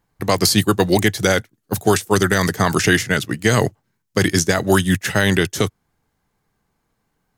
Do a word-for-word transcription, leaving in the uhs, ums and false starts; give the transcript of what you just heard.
about the secret, but we'll get to that, of course, further down the conversation as we go. But is that where you kind of took